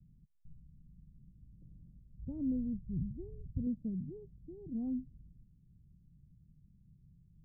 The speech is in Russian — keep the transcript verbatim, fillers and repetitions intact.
Самый лучший день приходил вчера.